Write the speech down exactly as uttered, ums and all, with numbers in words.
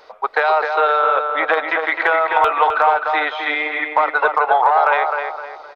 Putea să identificăm locații și parte de promovare